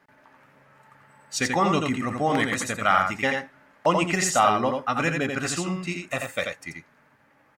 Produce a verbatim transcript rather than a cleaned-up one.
Secondo chi propone queste pratiche, ogni cristallo avrebbe presunti effetti.